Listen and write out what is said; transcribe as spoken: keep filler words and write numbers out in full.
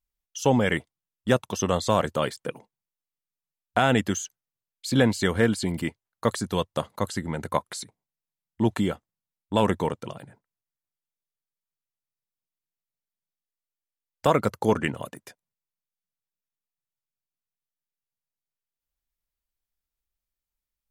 Someri, jatkosodan saaritaistelu. Äänitys, Silensio Helsinki, kaksituhattakaksikymmentäkaksi. Lukija, Lauri Kortelainen. Tarkat koordinaatit.